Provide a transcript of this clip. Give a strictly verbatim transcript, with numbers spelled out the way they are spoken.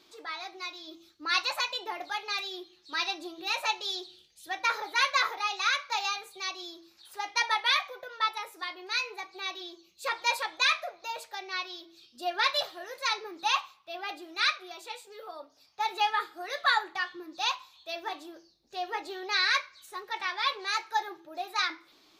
बाळगणारी, माझ्यासाठी धडपडणारी, माझ्या जिंकण्यासाठी स्वतः हजारदा हरायला तयार असणारी, स्वतः बरोबर कुटुंबाचा स्वाभिमान जपणारी, शब्द शब्दात उपदेश करणारी. जेव्हा ती हळू चाल म्हणते तेव्हा जीवनात यशस्वी हो, तर जेव्हा हळू पाऊल टाक म्हणते तेव्हा जीव तेव्हा जीवनात संकटावर मात करून पुढे जा.